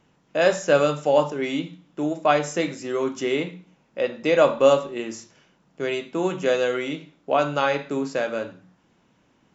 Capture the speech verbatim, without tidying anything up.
S seven four three two five six zero J and date of birth is twenty two January one nine two seven